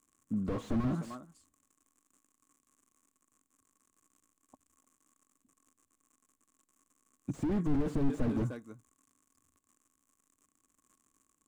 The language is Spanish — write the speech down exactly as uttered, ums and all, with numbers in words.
Dos semanas. semanas. Sí, podría ser exacto. exacto.